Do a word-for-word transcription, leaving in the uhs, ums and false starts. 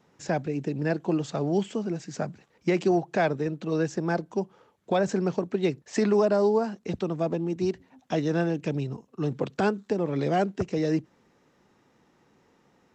ISAPRES y terminar con los abusos de las ISAPRES. Y hay que buscar dentro de ese marco cuál es el mejor proyecto. Sin lugar a dudas, esto nos va a permitir allanar el camino. Lo importante, lo relevante es que haya